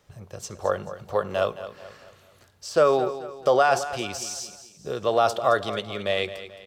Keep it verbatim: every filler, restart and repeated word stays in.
I think that's important, important note. So the last piece, the, the last argument you make